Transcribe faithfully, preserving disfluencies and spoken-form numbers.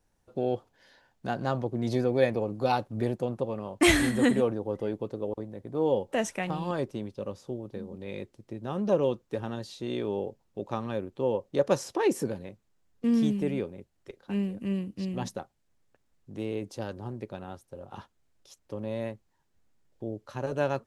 こう、な、南北にじゅうどぐらいのところ、ガーッとベルトのところの民族料理のことを言うことが多いんだけど、確かに。考えてみたらそうだよねって言って、なんだろうって話を、を考えると、やっぱりスパイスがね、う効いてるん。よねってうん、感じがうん、うん。しました。で、じゃあなんでかなって言ったら、あ、きっとね、こう体が